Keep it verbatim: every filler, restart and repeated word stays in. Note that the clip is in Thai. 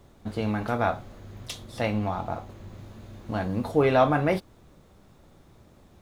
จริงมันก็แบบเซ็งว่ะแบบเหมือนคุยแล้วมันไม่